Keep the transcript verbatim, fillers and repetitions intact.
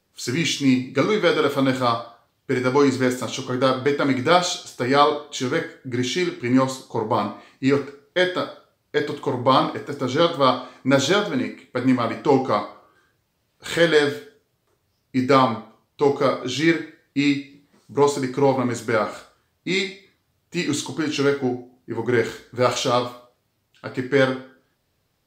Всевышний, галуй веда лефанеха, перед тобой известно, что когда Бет-Амикдаш стоял, человек грешил, принес корбан. И вот это, этот корбан, эта жертва, на жертвенник поднимали только хелев и дам, только жир и бросили кровь на мизбеах. И ты искупил человеку его грех. Вахшав, а теперь